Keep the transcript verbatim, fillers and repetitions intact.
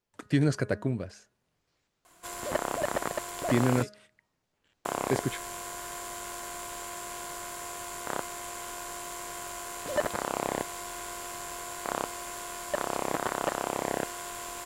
Tiene unas catacumbas. Tiene unas... Te escucho.